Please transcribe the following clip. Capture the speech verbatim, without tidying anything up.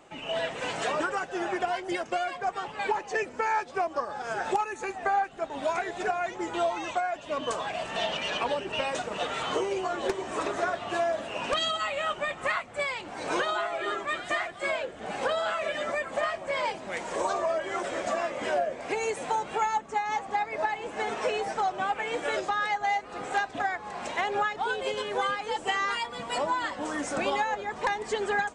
You're not denying me a badge number? What's his badge number? What is his badge number? Why are you denying me knowing your badge number? I want his badge number. Who are you protecting? Who are you protecting? Who are you protecting? Who are you protecting? Who are you protecting? Peaceful protest. Everybody's been peaceful. Nobody's been violent except for N Y P D. Why is that? We know your pensions are up.